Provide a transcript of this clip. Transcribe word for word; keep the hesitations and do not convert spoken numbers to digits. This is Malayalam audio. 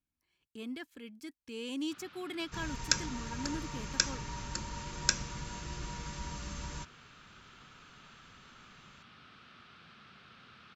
എന്റെ ഫ്രിഡ്ജ് തേനീച്ചക്കൂടിനേക്കാൾ ഉച്ചത്തിൽ മുഴങ്ങുന്നത് കേട്ടപ്പോൾ